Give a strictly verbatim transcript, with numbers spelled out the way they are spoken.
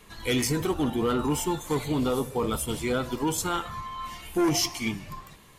El Centro Cultural Ruso fue fundado por la Sociedad Rusa Pushkin.